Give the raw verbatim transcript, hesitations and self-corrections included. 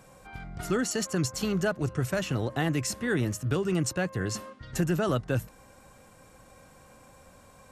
FLIR Systems teamed up with professional and experienced building inspectors to develop the